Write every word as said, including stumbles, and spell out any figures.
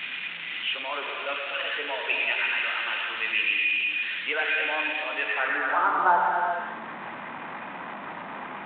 شما رو بسیار فرق ما بین عمل و عمل رو ببینید. یه وقت امام صادق فرمود محمد